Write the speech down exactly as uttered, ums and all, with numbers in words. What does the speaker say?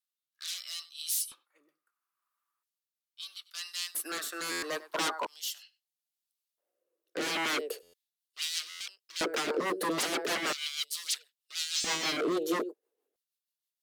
I N E C, Independent National Electoral Commission, I N E C, maka ntụliaka na Naịjirịa iji